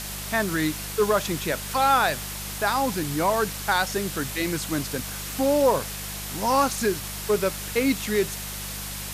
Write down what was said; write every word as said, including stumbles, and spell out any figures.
Henry, the rushing champ. five thousand yards passing for Jameis Winston. Four losses for the Patriots.